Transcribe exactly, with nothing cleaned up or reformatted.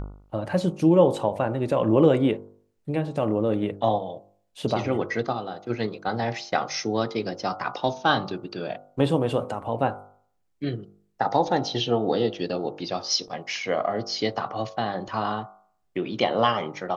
呃，它是猪肉炒饭，那个叫罗勒叶，应该是叫罗勒叶，哦，是吧？其实我知道了，就是你刚才想说这个叫打泡饭，对不对？没错没错，打泡饭。嗯，打泡饭其实我也觉得我比较喜欢吃，而且打泡饭它有一点辣，你知道。